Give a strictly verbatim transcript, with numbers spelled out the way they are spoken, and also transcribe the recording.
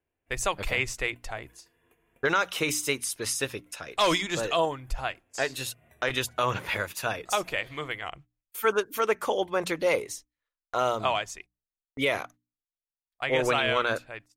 They sell okay. K-State tights. They're not K-State specific tights. Oh, you just own tights. I just I just own a pair of tights. Okay, moving on. For the for the cold winter days. Um, oh, I see. Yeah. I guess I own wanna... tights